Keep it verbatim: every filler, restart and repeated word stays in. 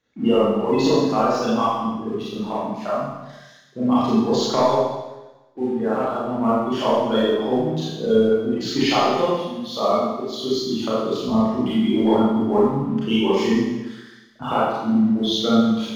Ja, den Horizon-Kreis, den macht natürlich den harten Kern. Der macht den Oskar und der hat einfach mal geschaut, wie weit er kommt äh, und ist gescheitert. Ich muss sagen, kurzfristig hat erstmal Putin die Oberhand gewonnen und Prigoschin hat in Russland